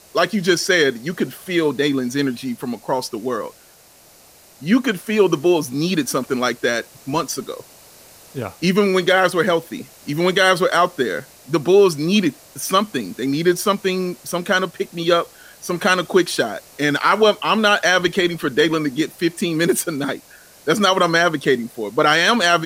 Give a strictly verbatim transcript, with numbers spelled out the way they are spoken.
like you just said, you could feel Dalen's energy from across the world. You could feel the Bulls needed something like that months ago. Yeah. Even when guys were healthy, even when guys were out there, the Bulls needed something. They needed something, some kind of pick me up, some kind of quick shot. And I want, I'm not advocating for Dalen to get fifteen minutes a night. That's not what I'm advocating for. But I am advocating